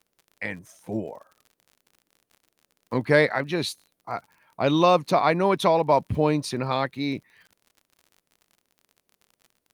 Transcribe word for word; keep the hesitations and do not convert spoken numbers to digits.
and four. Okay, I'm just I, I love to I know it's all about points in hockey.